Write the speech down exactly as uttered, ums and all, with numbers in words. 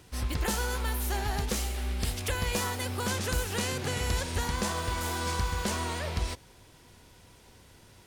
Відправила меседж, що я не хочу жити.